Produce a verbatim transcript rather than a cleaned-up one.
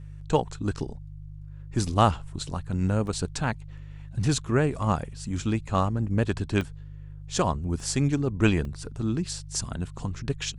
talked little. His laugh was like a nervous attack, and his grey eyes, usually calm and meditative, shone with singular brilliance at the least sign of contradiction.